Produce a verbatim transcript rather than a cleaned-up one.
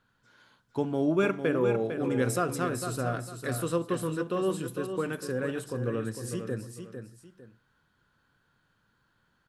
Como Uber, Como pero Uber, pero universal, ¿sabes? O universal, sea, ¿sabes? O estos sea, autos son estos de autos todos son y de ustedes todos y pueden ustedes acceder a pueden ellos acceder cuando a lo ellos cuando lo necesiten. necesiten.